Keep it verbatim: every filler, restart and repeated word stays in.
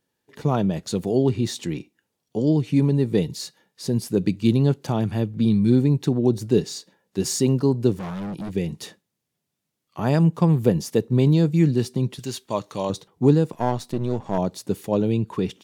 climax of all history, all human events since the beginning of time have been moving towards this, the single divine event. I am convinced that many of you listening to this podcast will have asked in your hearts the following question.